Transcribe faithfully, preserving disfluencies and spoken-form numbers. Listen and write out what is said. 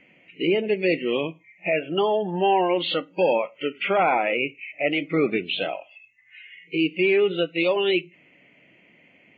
The individual has no moral support to try and improve himself. He feels that the only